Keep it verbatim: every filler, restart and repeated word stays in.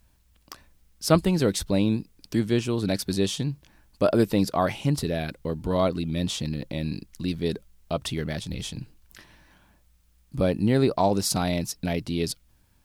Some things are explained through visuals and exposition, but other things are hinted at or broadly mentioned and leave it up to your imagination. But nearly all the science and ideas